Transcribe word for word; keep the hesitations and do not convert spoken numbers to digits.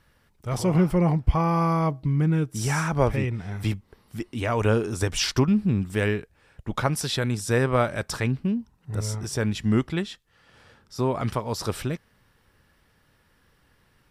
Da hast du auf jeden Fall noch ein paar Minutes ja, aber Pain. Wie, wie, wie, ja, oder selbst Stunden, weil du kannst dich ja nicht selber ertränken. Das ja. ist ja nicht möglich. So einfach aus Reflex.